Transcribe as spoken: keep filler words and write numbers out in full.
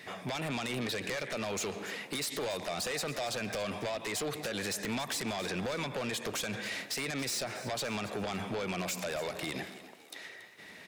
Vanhemman ihmisen kertanousu istualtaan seisonta-asentoon vaatii suhteellisesti maksimaalisen voimanponnistuksen siinä missä vasemman kuvan voimanostajallakin.